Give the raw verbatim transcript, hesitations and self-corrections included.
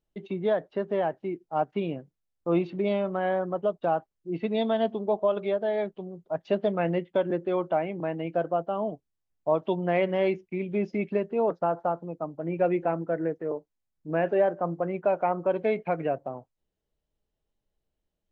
ये चीजें अच्छे से आती आती हैं। तो इसलिए मैं मतलब चाह इसीलिए मैंने तुमको कॉल किया था कि तुम अच्छे से मैनेज कर लेते हो टाइम, मैं नहीं कर पाता हूँ। और तुम नए नए स्किल भी सीख लेते हो और साथ साथ में कंपनी का भी काम कर लेते हो। मैं तो यार कंपनी का काम करके ही थक जाता हूँ।